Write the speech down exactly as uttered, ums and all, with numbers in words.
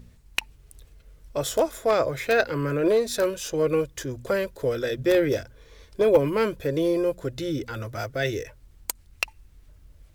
Ɔsoafo a ɔhwɛ amanone nsɛm soɔ no tu kwan kɔ Liberia ne wɔn mampanin no kodii anɔbaabayɛ.